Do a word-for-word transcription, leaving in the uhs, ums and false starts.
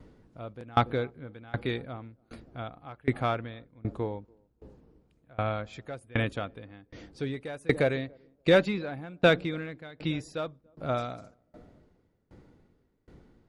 बनाकर बना के आखिरी खार में उनको शिकस्त देने चाहते हैं। सो ये कैसे करें? क्या चीज़ अहम था कि उन्होंने कहा कि सब